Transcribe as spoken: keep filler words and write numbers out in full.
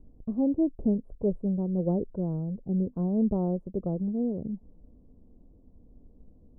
A hundred tints glistened on the white ground and the iron bars of the garden railing.